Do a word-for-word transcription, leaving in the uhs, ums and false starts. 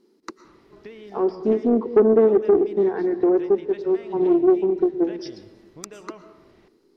Aus diesem Grunde hätte ich mir eine deutlichere Formulierung gewünscht.